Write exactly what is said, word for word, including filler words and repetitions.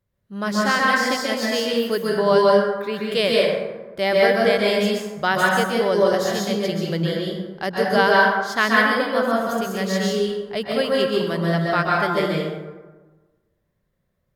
ꯃꯁꯥꯟꯅꯁꯤꯡ ꯑꯁꯤ football, cricket, table tennis, basketball ꯑꯁꯤꯅꯆꯤꯡꯕꯅꯤ, ꯑꯗꯨꯒ ꯁꯥꯟꯅꯔꯤꯕ ꯃꯐꯝꯁꯤꯡ ꯑꯁꯤ ꯑꯩꯈꯣꯏꯒꯤ ꯈꯨꯃꯟ ꯂꯝꯄꯥꯛꯇ ꯂꯩ꯫